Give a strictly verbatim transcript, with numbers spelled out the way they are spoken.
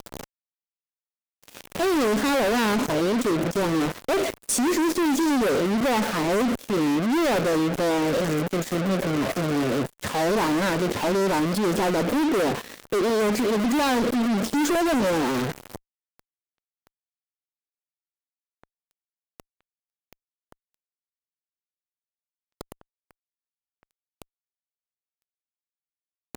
哎，哈喽啊，好久不见了。哎，其实最近有一个还挺热的一个，呃，就是那个呃潮玩啊，就潮流玩具，叫做 Boo Boo。我我我不知道你听说过没有啊？